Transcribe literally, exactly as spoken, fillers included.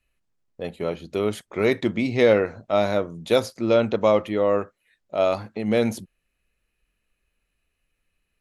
Thank you, Ashutosh. Great to be here. I have just learned about your uh, immense